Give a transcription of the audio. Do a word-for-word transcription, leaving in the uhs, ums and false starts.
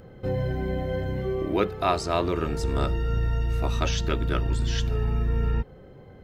Уэд Ӏазалыр рымзмэ, фэхъэщ дэгу дэрыузыщтэр.